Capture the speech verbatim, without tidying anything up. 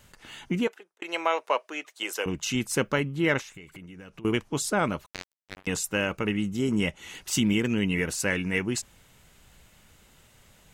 где предпринимал попытки заручиться поддержкой кандидатуры Пусанов вместо проведения Всемирной универсальной выставки.